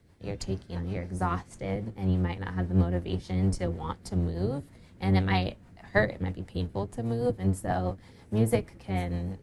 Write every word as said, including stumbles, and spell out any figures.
you're taking on, you're exhausted, and you might not have the motivation to want to move, and it might hurt, it might be painful to move, and so music can